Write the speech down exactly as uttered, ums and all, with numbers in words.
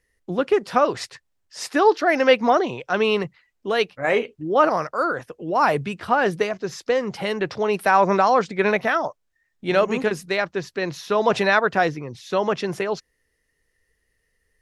look at Toast, still trying to make money. I mean, like, right? What on earth? Why? Because they have to spend ten to twenty thousand dollars to get an account. You know, mm-hmm. because they have to spend so much in advertising and so much in sales.